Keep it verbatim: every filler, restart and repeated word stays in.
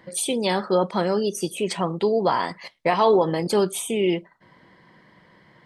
去年和朋友一起去成都玩，然后我们就去